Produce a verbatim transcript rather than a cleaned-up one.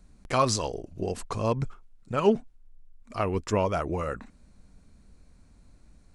Guzzle, Wolf Cub. No? I withdraw that word.